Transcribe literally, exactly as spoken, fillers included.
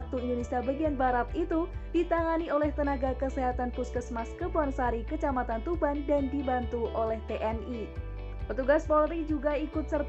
Indonesia bagian Barat itu ditangani oleh tenaga kesehatan Puskesmas Kebonsari, Kecamatan Tuban dan dibantu oleh T N I. Petugas Polri juga ikut serta